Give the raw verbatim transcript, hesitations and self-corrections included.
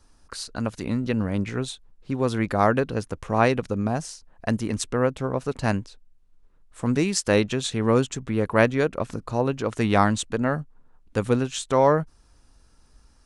and of the Indian Rangers, he was regarded as the pride of the mess and the inspirator of the tent. From these stages he rose to be a graduate of the College of the Yarn Spinner, the Village Store,